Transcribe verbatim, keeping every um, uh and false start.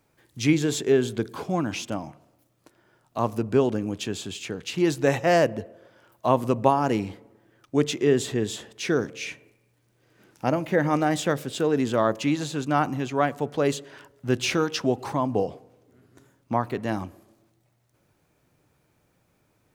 Jesus is the cornerstone of the building, which is His church. He is the head of the body, which is His church. I don't care how nice our facilities are. If Jesus is not in His rightful place, the church will crumble. Mark it down.